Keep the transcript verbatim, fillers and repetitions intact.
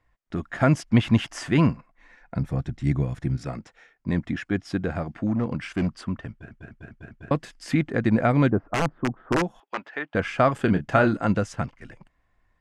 »Du kannst mich nicht zwingen«, antwortet Diego auf dem Sand, nimmt die Spitze der Harpune und schwimmt zum Tempel. Dort zieht er den Ärmel des Anzugs hoch und hält das scharfe Metall an das Handgelenk.